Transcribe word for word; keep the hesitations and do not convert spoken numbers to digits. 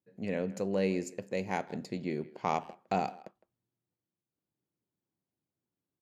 you know, delays if they happen to you pop up.